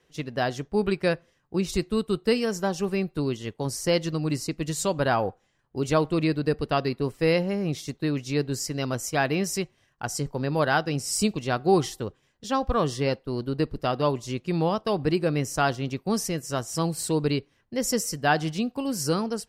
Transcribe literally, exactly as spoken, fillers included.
Utilidade Pública, o Instituto Teias da Juventude, com sede no município de Sobral. O de autoria do deputado Heitor Ferrer instituiu o Dia do Cinema Cearense, a ser comemorado em cinco de agosto. Já o projeto do deputado Aldir Mota obriga a mensagem de conscientização sobre necessidade de inclusão das